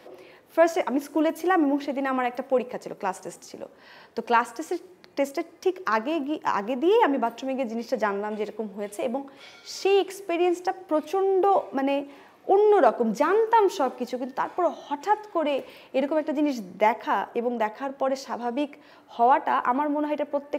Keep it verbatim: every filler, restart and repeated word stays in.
ফার্স্টে আমি স্কুলে ছিলাম এবং সেদিন আমার একটা পরীক্ষা ছিল, ক্লাস টেস্ট ছিল। তো ক্লাস টেস্টের টেস্টের ঠিক আগে আগে দিয়েই আমি বাথরুমে গিয়ে জিনিসটা জানলাম যে এরকম হয়েছে, এবং সেই এক্সপিরিয়েন্সটা প্রচণ্ড মানে অন্যরকম। জানতাম সব কিছু, কিন্তু তারপর হঠাৎ করে এরকম একটা জিনিস দেখা এবং দেখার পরে স্বাভাবিক হওয়াটা, আমার মনে হয় এটা প্রত্যেক